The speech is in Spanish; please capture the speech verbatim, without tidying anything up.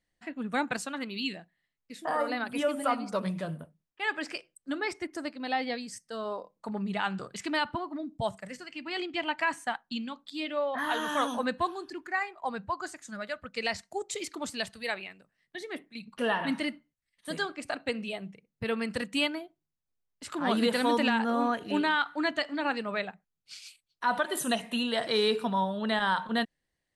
como si fueran personas de mi vida. Es un Ay, problema. Que Dios es que me santo, visto... me encanta. Claro, pero es que no me es esto de que me la haya visto como mirando. Es que me la pongo como un podcast. Esto de que voy a limpiar la casa y no quiero... Ah. A lo mejor o me pongo un True Crime o me pongo Sexo en Nueva York porque la escucho y es como si la estuviera viendo. No sé si me explico. Claro. Me entre... No sí. tengo que estar pendiente, pero me entretiene. Es como Ahí literalmente la, un, y... una, una, una radionovela. Aparte es una estilo, es eh, como una, una